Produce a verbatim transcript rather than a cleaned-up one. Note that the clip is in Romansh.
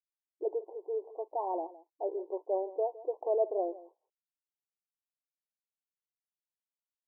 La decisiun fatala ei impurtonta per quella bretg.